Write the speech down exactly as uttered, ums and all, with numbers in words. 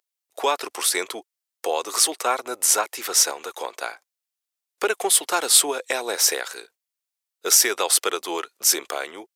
quatro por cento pode resultar na desativação da conta. Para consultar a sua L S R, aceda ao separador Desempenho